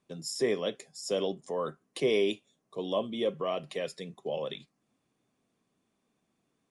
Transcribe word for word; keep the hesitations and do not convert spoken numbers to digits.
and Salic settled for K Columbia Broadcasting Quality.